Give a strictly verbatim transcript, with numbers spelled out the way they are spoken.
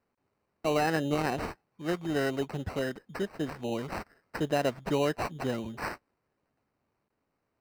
Alana Nash regularly compared Biff's voice to that of George Jones.